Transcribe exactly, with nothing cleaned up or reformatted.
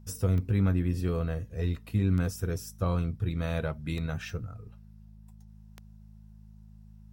Sto in prima divisione e il Quilmes restò in Primera B Nacional.